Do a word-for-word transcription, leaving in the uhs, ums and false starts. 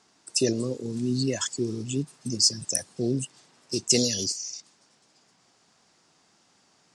Actuellement au musée archéologique de Santa Cruz de Tenerife.